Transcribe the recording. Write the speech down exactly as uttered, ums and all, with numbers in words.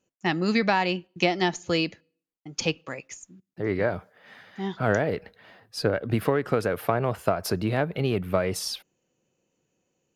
Now move your body, get enough sleep, and take breaks. There you go. Yeah. All right. So uh, before we close out, final thoughts. So do you have any advice